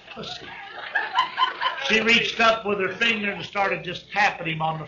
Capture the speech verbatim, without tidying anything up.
She reached up with her finger and started just tapping him on the